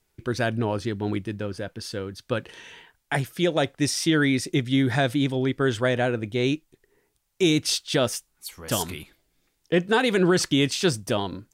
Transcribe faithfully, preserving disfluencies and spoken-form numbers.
ad nauseum when we did those episodes, but I feel like this series, if you have Evil Leapers right out of the gate, it's just it's risky. Dumb. It's not even risky. It's just dumb.